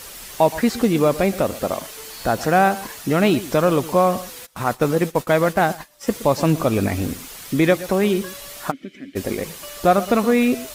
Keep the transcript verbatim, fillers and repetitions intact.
Office को जीवा पई तरतर ता छड़ा जणे इतर लोक हाथ धरी पकाइबाटा से पसंद करले नहीं। विरक्त होई हाथ छांटी देले। तरतर होई